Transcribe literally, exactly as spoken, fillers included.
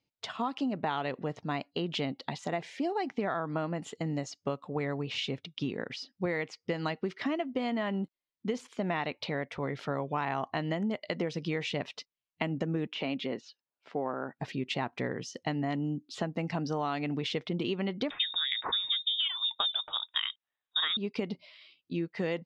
talking about it with my agent, I said, I feel like there are moments in this book where we shift gears, where it's been like we've kind of been on this thematic territory for a while, and then th- there's a gear shift and the mood changes for a few chapters, and then something comes along and we shift into even a different. You could, you could